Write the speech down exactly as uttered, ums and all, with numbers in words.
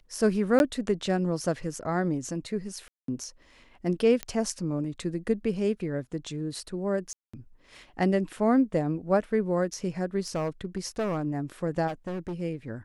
So he wrote to the generals of his armies and to his friends, and gave testimony to the good behavior of the Jews towards him, and informed them what rewards he had resolved to bestow on them for that their behavior.